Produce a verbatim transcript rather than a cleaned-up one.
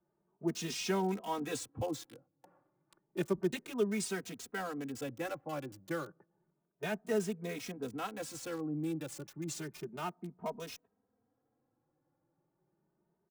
which is shown on this poster. If a particular research experiment is identified as dirt, that designation does not necessarily mean that such research should not be published